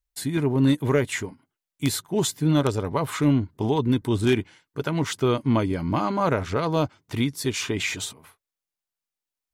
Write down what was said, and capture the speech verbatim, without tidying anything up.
Инициированы врачом, искусственно разорвавшим плодный пузырь, потому что моя мама рожала тридцать шесть часов.